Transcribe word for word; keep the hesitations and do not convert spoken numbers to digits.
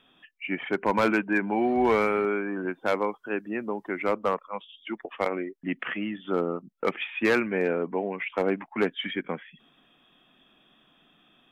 J'ai fait pas mal de démos, euh, ça avance très bien, donc j'ai hâte d'entrer en studio pour faire les, les prises euh, officielles, mais euh, bon, je travaille beaucoup là-dessus ces temps-ci.